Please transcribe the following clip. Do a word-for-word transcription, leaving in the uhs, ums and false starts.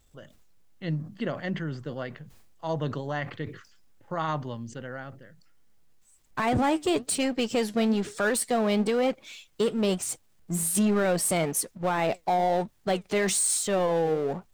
and, you know, enters the, like, all the galactic problems that are out there. I like it too because when you first go into it, it makes zero sense why all, like, they're so